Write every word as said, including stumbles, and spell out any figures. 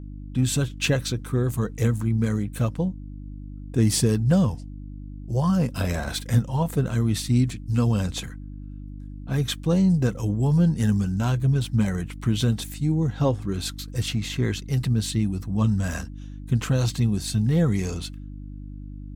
Do such checks occur for every married couple? They said no. Why, I asked, and often I received no answer. I explained that a woman in a monogamous marriage presents fewer health risks as she shares intimacy with one man, contrasting with scenarios